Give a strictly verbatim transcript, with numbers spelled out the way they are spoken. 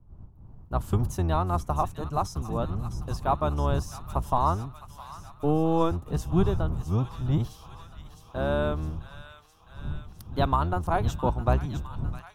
nach fünfzehn Jahren aus der Haft entlassen worden. Es gab ein neues Verfahren und es wurde dann wirklich ähm, der Mann dann freigesprochen, weil die